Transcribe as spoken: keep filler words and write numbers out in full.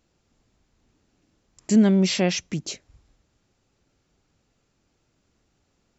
ты нам мешаешь пить